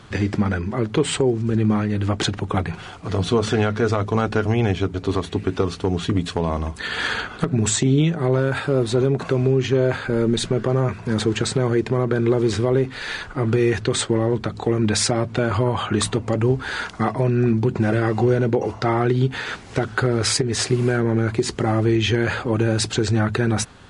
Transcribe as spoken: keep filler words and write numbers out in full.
hejtmanem. Ale to jsou minimálně dva předpoklady. A tam jsou asi nějaké zákonné termíny, že to zastupitelstvo musí být svoláno? Tak musí, ale vzhledem k tomu, že my jsme pana současného hejtmana Bendla vyzvali, aby to svolalo tak kolem desátého listopadu a on buď nereaguje nebo otálí, tak si myslíme a máme taky zprávy, že O D S přes nějaké nastavení